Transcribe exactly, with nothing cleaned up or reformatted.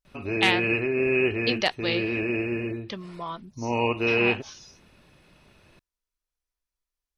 And in that way, the months pass.